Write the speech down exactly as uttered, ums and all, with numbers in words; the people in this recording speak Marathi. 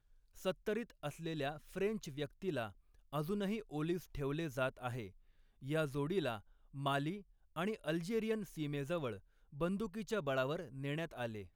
सत्तरीत असलेल्या फ्रेंच व्यक्तीला अजूनही ओलीस ठेवले जात आहे, या जोडीला माली आणि अल्जेरियन सीमेजवळ बंदुकीच्या बळावर नेण्यात आले.